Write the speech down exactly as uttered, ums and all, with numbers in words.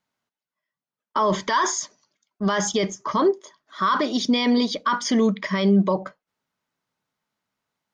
Auf das, was jetzt kommt, habe ich nämlich absolut keinen Bock.